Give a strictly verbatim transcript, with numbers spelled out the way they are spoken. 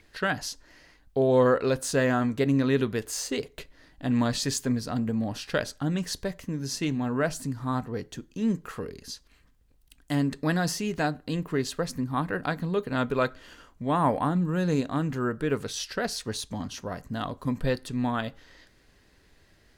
stress. Or let's say I'm getting a little bit sick and my system is under more stress. I'm expecting to see my resting heart rate to increase. And when I see that increased resting heart rate, I can look at it and I'll be like, wow, I'm really under a bit of a stress response right now compared to my